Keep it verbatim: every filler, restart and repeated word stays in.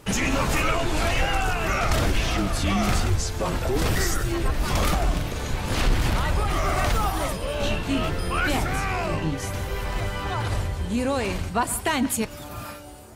Ощутите спокойствие. Огонь по готовности! Четыре, пять убийств. Герои, восстаньте!